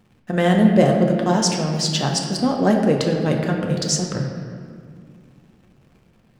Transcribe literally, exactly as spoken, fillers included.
A man in bed with a plaster on his chest was not likely to invite company to supper.